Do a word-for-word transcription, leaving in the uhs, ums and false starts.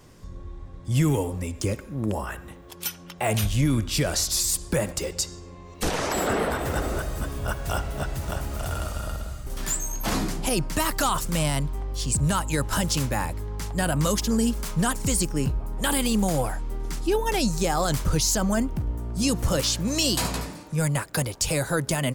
You only get one, and you just spent it. Hey, back off, man. She's not your punching bag. Not emotionally, not physically, not anymore. You want to yell and push someone? You push me. You're not going to tear her down and